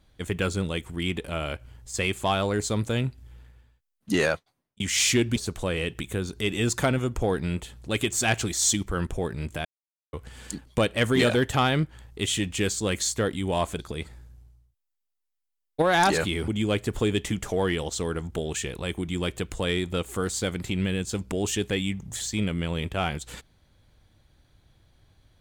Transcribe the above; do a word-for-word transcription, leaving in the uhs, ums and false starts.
if it doesn't like read a save file or something. Yeah. You should be to play it because it is kind of important. Like it's actually super important that, but every yeah. other time it should just like start you off quickly. Or ask yeah. you, would you like to play the tutorial sort of bullshit? Like, would you like to play the first seventeen minutes of bullshit that you've seen a million times?